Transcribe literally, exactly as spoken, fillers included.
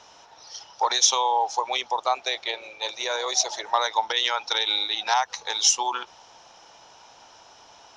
Por eso fue muy importante que en el día de hoy se firmara el convenio entre el I N A C, el S U L